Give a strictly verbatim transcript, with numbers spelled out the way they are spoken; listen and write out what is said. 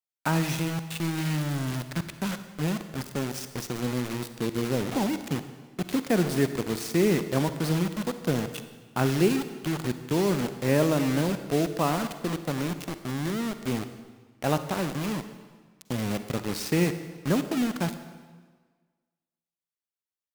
a gente captar, né, essas, essas energias todas aí. Bom, enfim, o que eu quero dizer para você é uma coisa muito importante. A lei do retorno, ela não poupa absolutamente ninguém. Ela está ali é, para você, não como um castigo.